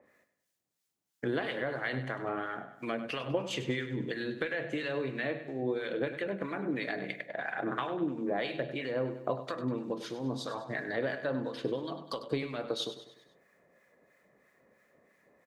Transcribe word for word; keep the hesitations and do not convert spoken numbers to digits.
لا يا جدع أنت ما ما تلخبطش فيهم، الفرقة تقيلة أوي هناك، وغير كده كمان يعني معاهم لعيبة تقيلة أوي أكتر من برشلونة الصراحة، يعني لعيبة أتقل من برشلونة كقيمة تسوق.